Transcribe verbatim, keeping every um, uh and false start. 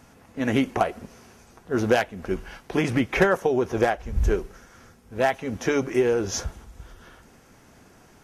in a heat pipe. There's a vacuum tube. Please be careful with the vacuum tube. The vacuum tube is